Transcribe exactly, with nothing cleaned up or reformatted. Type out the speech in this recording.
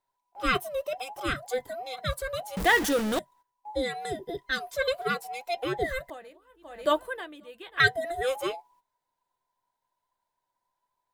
রাজনীতিবিদরা প্রথম নির্বাচনে জেতার জন্য আঞ্চলিক রাজনীতি ব্যবহার করে, তখন আমি রেগে আগুন হয়ে যাই।